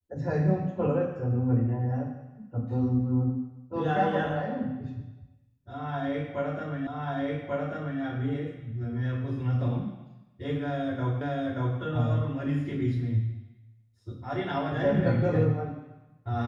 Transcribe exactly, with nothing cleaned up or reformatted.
अच्छा एकदम छोड़ रहे, चलो बढ़िया यार। तब तो तो क्या यार पढ़ यार रहा है कुछ? हाँ एक पढ़ा था मैंने हाँ एक पढ़ा था मैंने अभी एक मैं आपको सुनाता हूँ। एक डॉक्टर डॉक्टर हाँ। और मरीज के बीच में। आ रही ना आवाज, आ अच्छा रही ना मेरी डॉक्टर क्या? और मर हाँ